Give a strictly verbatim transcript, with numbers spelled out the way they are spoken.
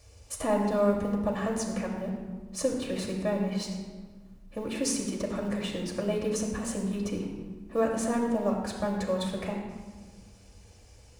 Stand door opened upon a handsome cabinet, sumptuously furnished, in which was seated upon cushions a lady of surpassing beauty, who at the sound of the lock sprang towards Fouquet.